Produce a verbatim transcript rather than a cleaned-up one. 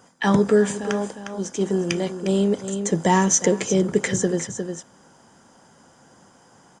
Elberfeld was given the nickname Tabasco Kid because of his